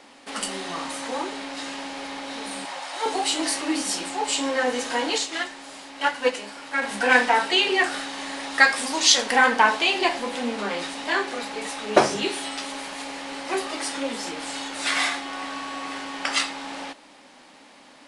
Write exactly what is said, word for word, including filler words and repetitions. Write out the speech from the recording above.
маску. Ну, в общем, эксклюзив. В общем, у нас здесь, конечно, как в этих, как в гранд-отелях, как в лучших гранд-отелях, вы понимаете, да? Просто эксклюзив. Просто эксклюзив.